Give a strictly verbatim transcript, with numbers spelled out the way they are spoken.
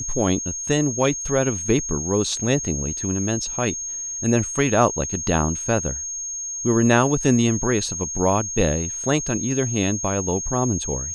point, a thin white thread of vapor rose slantingly to an immense height, and then frayed out like a down feather. We were now within the embrace of a broad bay, flanked on either hand by a low promontory.